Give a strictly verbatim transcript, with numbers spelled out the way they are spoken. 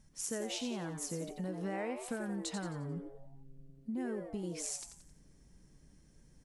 So she answered in a very firm tone, "No, beast."